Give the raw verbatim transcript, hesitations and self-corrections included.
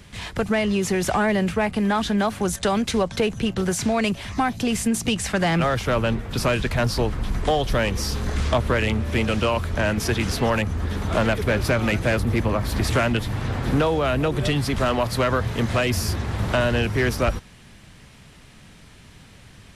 But Rail Users Ireland reckon not enough was done to update people this morning. Mark Gleeson speaks for them. Irish Rail then decided to cancel all trains operating between Dundalk and the city this morning, and left about seven, eight thousand people actually stranded. No, uh, no contingency plan whatsoever in place, and it appears that